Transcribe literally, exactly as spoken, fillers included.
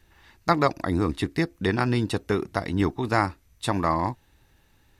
tác động ảnh hưởng trực tiếp đến an ninh trật tự tại nhiều quốc gia, trong đó